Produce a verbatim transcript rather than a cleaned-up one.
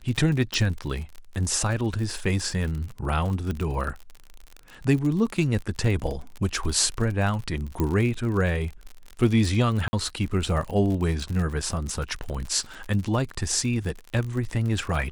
He turned it gently and sidled his face in round the door. They were looking at the table, which was spread out in great array, for these young housekeepers are always nervous on such points, and like to see that everything is right.